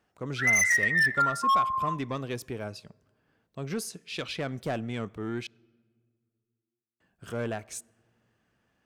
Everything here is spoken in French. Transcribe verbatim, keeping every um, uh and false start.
comme je l'enseigne, j'ai commencé par prendre des bonnes respirations. Donc, juste chercher à me calmer un peu, relax.